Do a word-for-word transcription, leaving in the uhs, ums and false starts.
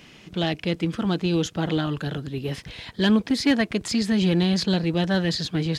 Aquest informatiu us parla Olga Rodríguez. La notícia d'aquest sis de gener és l'arribada de Ses Majestats